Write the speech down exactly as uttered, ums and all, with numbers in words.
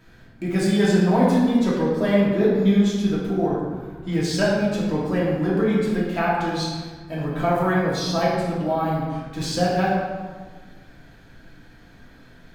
Because he has anointed me to proclaim good news to the poor. He has sent me to proclaim liberty to the captives and recovering of sight to the blind, to set at